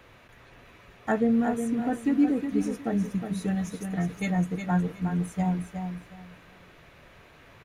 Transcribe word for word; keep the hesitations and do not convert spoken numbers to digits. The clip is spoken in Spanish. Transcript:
Además, impartió directrices para instituciones extranjeras de pago financiado.